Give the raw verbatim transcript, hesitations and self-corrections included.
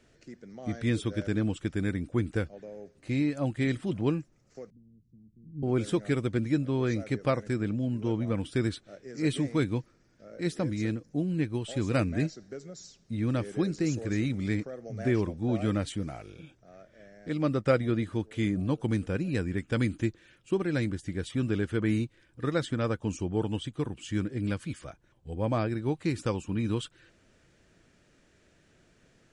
Y pienso que tenemos que tener en cuenta que, aunque el fútbol o el soccer, dependiendo en qué parte del mundo vivan ustedes, es un juego, es también un negocio grande y una fuente increíble de orgullo nacional. El mandatario dijo que no comentaría directamente sobre la investigación del F B I relacionada con sobornos y corrupción en la FIFA. Obama agregó que Estados Unidos